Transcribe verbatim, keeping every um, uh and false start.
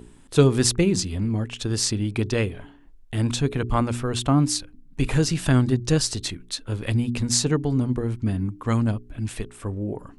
So Vespasian marched to the city Gadea, and took it upon the first onset, because he found it destitute of any considerable number of men grown up and fit for war.